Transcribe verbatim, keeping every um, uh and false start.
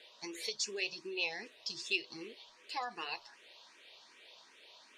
and situated near to Houghton, Tarbock.